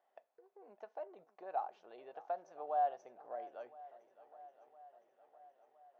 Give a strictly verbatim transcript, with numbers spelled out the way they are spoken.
Mm, defending's good, actually. The defensive awareness isn't great, though.